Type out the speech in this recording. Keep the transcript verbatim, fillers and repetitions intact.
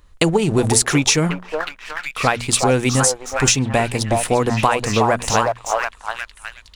"Away with this creature!" cried His Worthiness, pushing back as before the bite of the reptile.